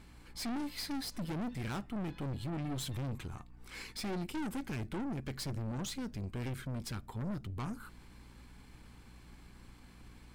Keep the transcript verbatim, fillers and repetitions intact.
Συνέχισε στη γενέτειρά του με τον Γιούλιους Βίνκλα. Σε ηλικία δέκα ετών έπαιξε δημόσια την περίφημη τσακώνα του Μπαχ